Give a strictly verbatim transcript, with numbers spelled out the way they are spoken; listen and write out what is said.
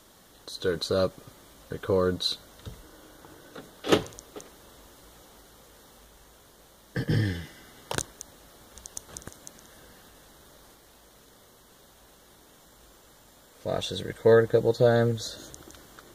It starts up, records. Flashes record a couple times.